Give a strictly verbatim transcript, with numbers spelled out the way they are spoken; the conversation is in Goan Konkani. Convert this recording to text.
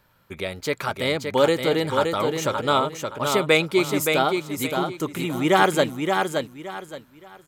भुरग्यांचें खातें बरे तरेन हाताळूंक शकना अशें बँकेक दिसता देखून तकली विरार जाली.